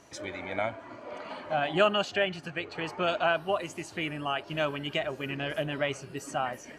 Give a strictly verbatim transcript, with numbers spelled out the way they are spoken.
with him, you know. Uh, you're no stranger to victories, but uh, what is this feeling like, you know, when you get a win in a, in a race of this size?